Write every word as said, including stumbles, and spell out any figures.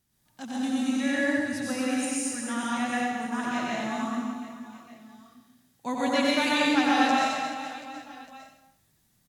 of a new leader whose ways were not yet, were not yet known? Or were they frightened by what